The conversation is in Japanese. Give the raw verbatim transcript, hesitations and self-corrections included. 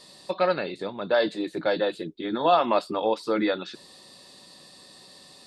わからないですよ。まあ、第一次世界大戦っていうのは、まあ、そのオーストリアの